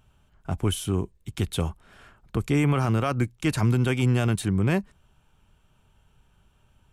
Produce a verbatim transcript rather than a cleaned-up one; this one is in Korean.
볼 수 있겠죠. 또 게임을 하느라 늦게 잠든 적이 있냐는 질문에